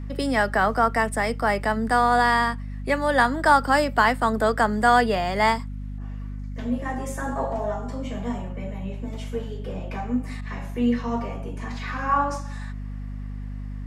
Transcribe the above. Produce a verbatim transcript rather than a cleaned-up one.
邊有九個格仔櫃咁多啦？有冇諗過可以擺放到咁多嘢呢？咁依家啲新屋我諗通常都係要俾 management free 嘅，咁係 freehold 嘅 detached house。